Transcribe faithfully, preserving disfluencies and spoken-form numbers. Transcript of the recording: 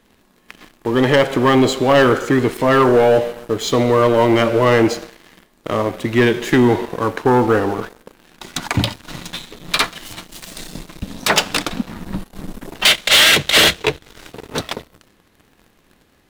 We're going to have to run this wire through the firewall or somewhere along that lines uh, to get it to our programmer.